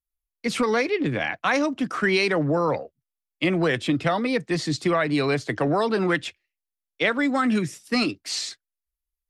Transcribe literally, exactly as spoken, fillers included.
It's related to that. I hope to create a world in which, and tell me if this is too idealistic, a world in which everyone who thinks